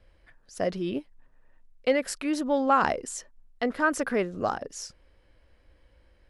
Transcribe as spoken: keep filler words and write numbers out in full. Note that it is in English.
said he. Inexcusable lies, and consecrated lies.